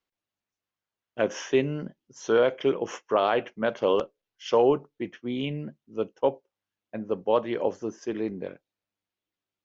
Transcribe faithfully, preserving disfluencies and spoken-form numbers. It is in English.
A thin circle of bright metal showed between the top and the body of the cylinder.